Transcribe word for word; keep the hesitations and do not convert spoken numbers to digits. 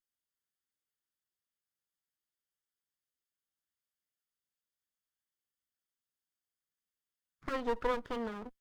Pues yo creo que no.